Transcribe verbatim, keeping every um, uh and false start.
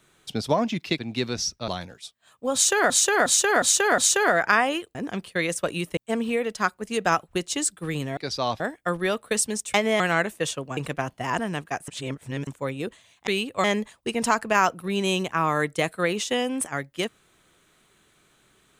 Why don't you kick and give us uh, liners? Well, sure, sure, sure, sure, sure. I, I'm curious what you think. I'm here to talk with you about which is greener. Kick us off. A real Christmas tree and then an artificial one. Think about that, and I've got some shame for you. And we can talk about greening our decorations, our gifts.